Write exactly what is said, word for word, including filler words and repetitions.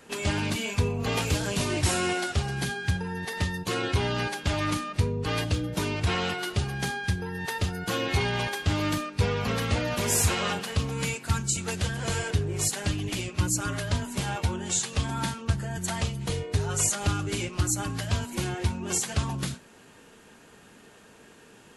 Masarafia, masarafia, masarafia.